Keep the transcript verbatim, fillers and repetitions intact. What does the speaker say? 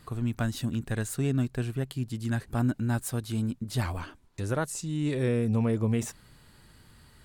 naukowymi pan się interesuje, no i też w jakich dziedzinach pan na co dzień działa? Z racji no, mojego miejsca